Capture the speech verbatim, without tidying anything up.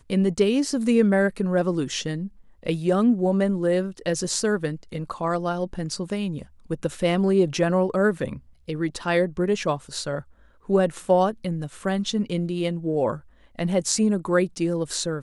In the days of the American Revolution, a young woman lived as a servant in Carlisle, Pennsylvania, with the family of General Irving, a retired British officer who had fought in the French and Indian War and had seen a great deal of service.